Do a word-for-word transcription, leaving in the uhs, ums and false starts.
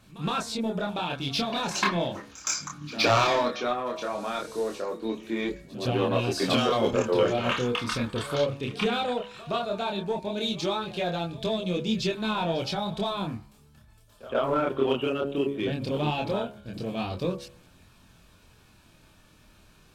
Massimo Brambati. Ciao Massimo. Ciao, ciao, ciao Marco, ciao a tutti. Ciao Massimo, ciao, ben trovato, ti sento forte e chiaro. Vado a dare il buon pomeriggio anche ad Antonio Di Gennaro. Ciao Antoine. Ciao Marco, buongiorno a tutti. Ben trovato, ben trovato.